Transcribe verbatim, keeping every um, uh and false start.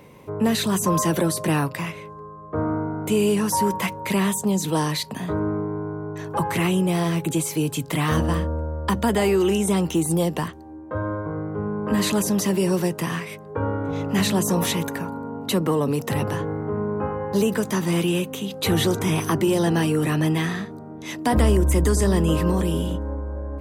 Našla som sa v rozprávkach. Tie jeho sú tak krásne zvláštne. O krajinách, kde svieti tráva a padajú lízanky z neba. Našla som sa v jeho vetách. Našla som všetko, čo bolo mi treba. Ligotavé rieky, čo žlté a biele majú ramená, padajúce do zelených morí,